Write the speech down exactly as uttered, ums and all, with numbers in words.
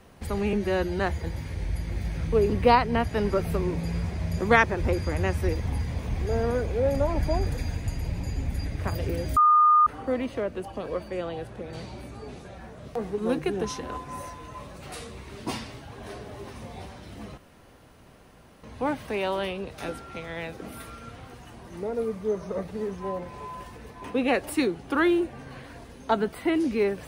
So we ain't done nothing. We ain't got nothing but some wrapping paper, and that's it. There ain't no point. Kind of is. Pretty sure at this point we're failing as parents. Look at the shelves. We're failing as parents. None of the gifts our kids wanted. We got two, three of the ten gifts